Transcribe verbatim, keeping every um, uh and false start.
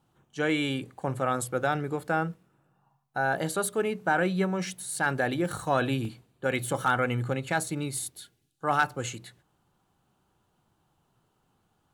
جایی کنفرانس بدن میگفتن احساس کنید برای یه مشت صندلی خالی دارید سخنرانی میکنید، کسی نیست، راحت باشید.